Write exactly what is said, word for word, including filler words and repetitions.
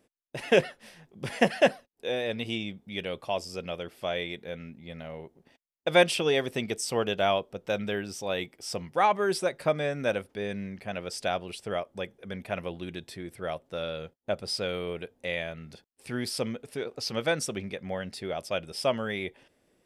And he, you know, causes another fight, and, you know, eventually everything gets sorted out, but then there's, like, some robbers that come in that have been kind of established throughout, like, been kind of alluded to throughout the episode, and through some through some events that we can get more into outside of the summary,